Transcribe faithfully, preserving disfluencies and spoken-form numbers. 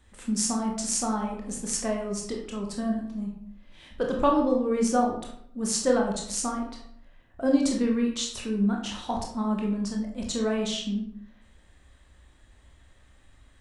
from side to side as the scales dipped alternately, but the probable result was still out of sight, only to be reached through much hot argument and iteration.